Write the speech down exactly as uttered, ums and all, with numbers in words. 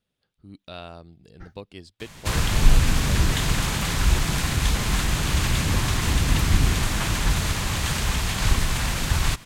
who um, in the book is Bitcoin.